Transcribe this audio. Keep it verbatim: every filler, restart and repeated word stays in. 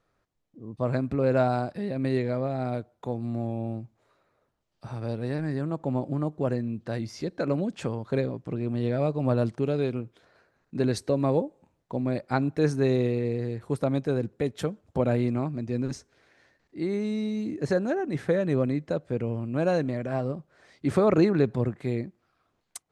Por ejemplo, era, ella me llegaba como, a ver, ella me dio uno como uno cuarenta y siete a lo mucho, creo, porque me llegaba como a la altura del, del estómago, como antes de, justamente del pecho, por ahí, ¿no? ¿Me entiendes? Y, o sea, no era ni fea ni bonita, pero no era de mi agrado. Y fue horrible porque